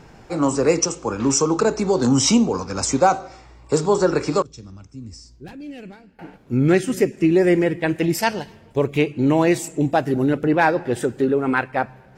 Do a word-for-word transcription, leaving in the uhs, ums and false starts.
en los derechos por el uso lucrativo de un símbolo de la ciudad. Es voz del regidor Chema Martínez. La Minerva no es susceptible de mercantilizarla, porque no es un patrimonio privado que es susceptible de una marca